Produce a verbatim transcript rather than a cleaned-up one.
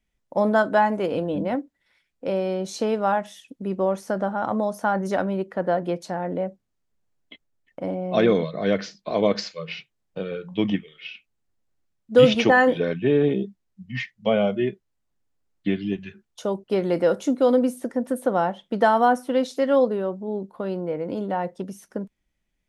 Ondan ben de eminim. Ee, şey var, bir borsa daha ama o sadece Amerika'da geçerli. Ee, I O var, Ajax, Avax var, e, Dogi var. Diş çok Doge'den güzeldi. Düş bayağı bir geriledi. çok geriledi. O- Çünkü onun bir sıkıntısı var. Bir dava süreçleri oluyor bu coinlerin. İllaki bir sıkıntı